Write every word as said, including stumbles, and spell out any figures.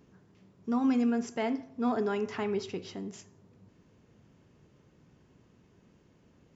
No minimum spend, no annoying time restrictions.